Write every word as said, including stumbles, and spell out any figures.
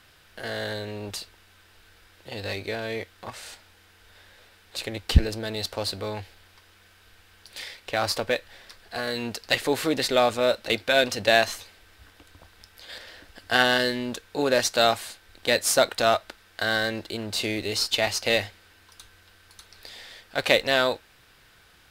and here they go, off. Just going to kill as many as possible. Okay, I'll stop it. And they fall through this lava, they burn to death, and all their stuff gets sucked up and into this chest here. Okay, now